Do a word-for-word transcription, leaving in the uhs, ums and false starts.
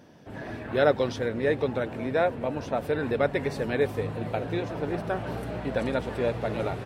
Y ahora con serenidad y con tranquilidad vamos a hacer el debate que se merece el Partido Socialista y también la sociedad española.